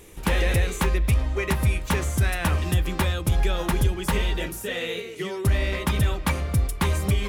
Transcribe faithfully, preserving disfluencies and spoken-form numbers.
Dance to the beat with the future sound. And everywhere we go, we always hear them say, you're ready, you know, it's me.